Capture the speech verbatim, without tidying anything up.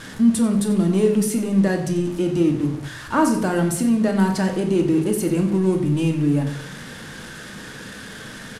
ntụ ntụ nọ n'elu silinda dị edo edo. Azụtara m silinda na-acha edo edo esere mkpụrụ obi n'elu ya.